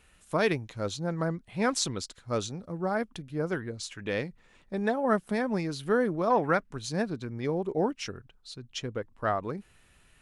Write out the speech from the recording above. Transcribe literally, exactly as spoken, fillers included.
fighting cousin and my handsomest cousin arrived together yesterday, and now our family is very well represented in the old orchard," said Chebec proudly.